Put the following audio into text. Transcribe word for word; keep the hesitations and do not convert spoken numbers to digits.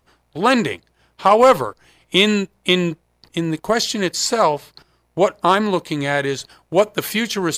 lending. However, in in in the question itself, what I'm looking at is what the future